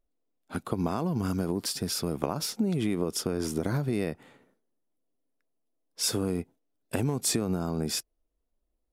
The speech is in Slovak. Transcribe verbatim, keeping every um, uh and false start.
Ako málo máme v úcte svoj vlastný život, svoje zdravie, svoj emocionálny stav.